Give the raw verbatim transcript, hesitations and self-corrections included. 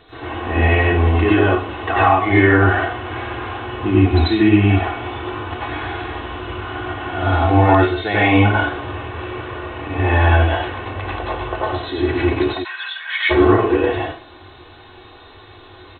And we get up top here, you can see uh, more of the same. And let's see if you can see this real good.